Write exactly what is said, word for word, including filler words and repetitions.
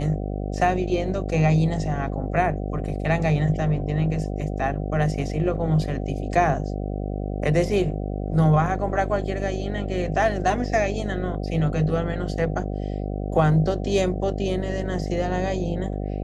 sabiendo qué gallinas se van a comprar, porque es que las gallinas también tienen que estar, por así decirlo, como certificadas. Es decir, no vas a comprar cualquier gallina que tal, dame esa gallina, no, sino que tú al menos sepas cuánto tiempo tiene de nacida la gallina